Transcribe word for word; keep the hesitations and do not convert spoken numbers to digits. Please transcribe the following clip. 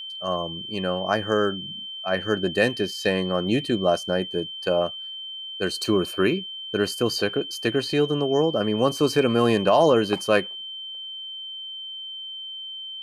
Um, you know, I heard I heard the dentist saying on YouTube last night that uh, there's two or three that are still sticker, sticker sealed in the world. I mean, once those hit a million dollars, it's like,